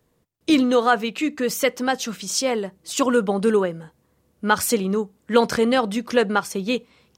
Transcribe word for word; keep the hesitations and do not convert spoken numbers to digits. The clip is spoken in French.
Il n'aura vécu que sept matchs officiels sur le banc de l'O M. Marcelino, l'entraîneur du club marseillais,